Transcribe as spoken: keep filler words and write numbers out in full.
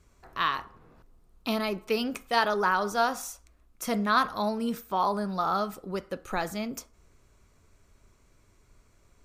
at. And I think that allows us to not only fall in love with the present,